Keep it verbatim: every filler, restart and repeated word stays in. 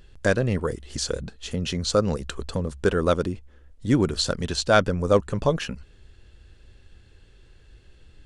"At any rate," he said, changing suddenly to a tone of bitter levity, "you would have sent me to stab him without compunction."